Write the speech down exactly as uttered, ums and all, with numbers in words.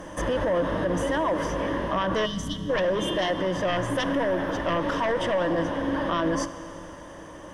People themselves, uh, there are some ways that there's a subtle uh, cultural and uh,